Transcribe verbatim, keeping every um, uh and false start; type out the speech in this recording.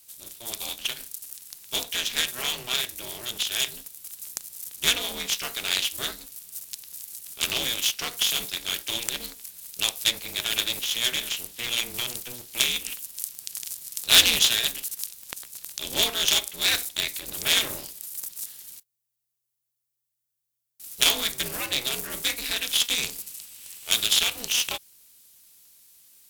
The fourth officer poked his head round my door and said, "You know we've struck an iceberg." "I know you've struck something," I told him, not thinking it anything serious and feeling none too pleased. Then he said, "The water's up to aft deck in the mailroom." Now we've been running under a big head of steam, and the sudden stop